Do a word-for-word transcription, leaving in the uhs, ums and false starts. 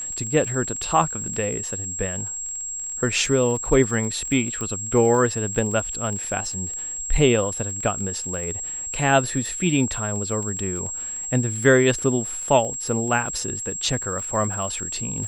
to get her to talk of the days that had been. Her shrill, quavering speech was of doors that had been left unfastened, pails that had got mislaid, calves whose feeding time was overdue, and the various little faults and lapses that checker a farmhouse routine.